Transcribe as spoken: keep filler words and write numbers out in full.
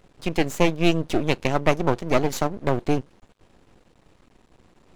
Chương trình Xe Duyên Chủ nhật ngày hôm nay với một thính giả lên sóng đầu tiên.